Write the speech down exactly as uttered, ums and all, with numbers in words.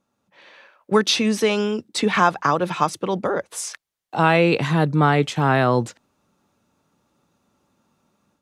were choosing to have out-of-hospital births. I had my child